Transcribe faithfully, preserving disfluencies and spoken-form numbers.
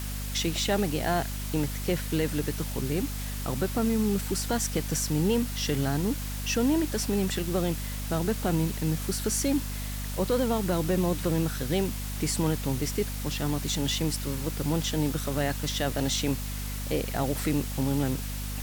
כשאישה מגיעה עם התקף לב לבית החולים, הרבה פעמים הוא מפוספס, כי התסמינים שלנו שונים מתסמינים של גברים, והרבה פעמים הם מפוספסים. אותו דבר בהרבה מאוד דברים אחרים, תסמונת טרומביסטית, כמו שאמרתי, שנשים מסתובבות המון שנים בחוויה קשה, ואנשים, הרופאים אומרים להם,